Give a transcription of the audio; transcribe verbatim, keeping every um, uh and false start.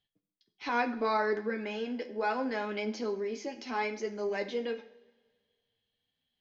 Hagbard remained well known until recent times in the legend of